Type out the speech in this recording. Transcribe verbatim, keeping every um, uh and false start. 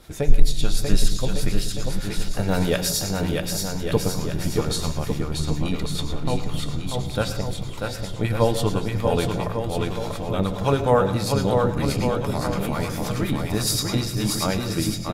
I think it's just this config, this config, and then yes, and then yes, and then yes. Topical video is somebody, video is somebody, some testing, some testing. We have also the polybar, polybar, and the polybar is not really part of I three. This is the I three.